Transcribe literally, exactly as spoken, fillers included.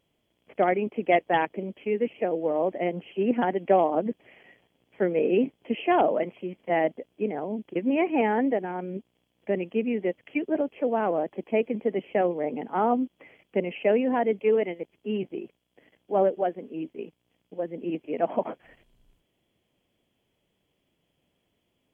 starting to get back into the show world, and she had a dog for me to show. And she said, you know, give me a hand, and I'm going to give you this cute little Chihuahua to take into the show ring, and I'm going to show you how to do it, and it's easy. Well, it wasn't easy. It wasn't easy at all.